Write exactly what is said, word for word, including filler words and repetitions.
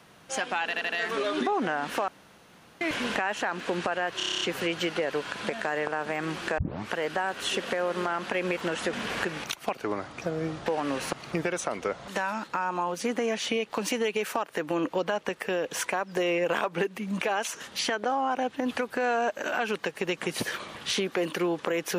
Se pare bună. Că așa am cumpărat și frigiderul pe care îl avem, că am predat și pe urmă am primit nu știu cât. Foarte bună. Bonus. Interesantă. Da, am auzit de ea și consider că e foarte bun. Odată că scap de rablă din casă și a doua oară pentru că ajută cât de cât și pentru prețul